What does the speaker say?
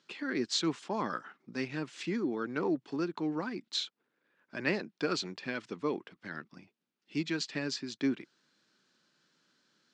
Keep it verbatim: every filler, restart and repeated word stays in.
carry it so far they have few or no political rights. An ant doesn't have the vote, apparently. He just has his duty.